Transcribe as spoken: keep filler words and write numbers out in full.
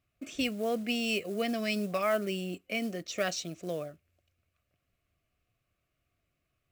He will be winnowing barley in the threshing floor.